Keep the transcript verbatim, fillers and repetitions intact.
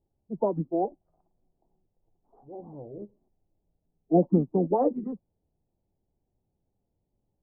You saw before? Wow. Okay, so why did this